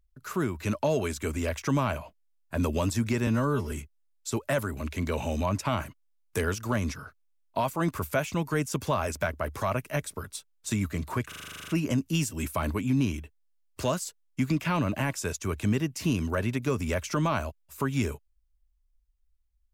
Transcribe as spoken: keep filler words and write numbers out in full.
crew can always go the extra mile, and the ones who get in early so everyone can go home on time. There's Grainger, offering professional-grade supplies backed by product experts so you can quickly and easily find what you need. Plus, you can count on access to a committed team ready to go the extra mile for you.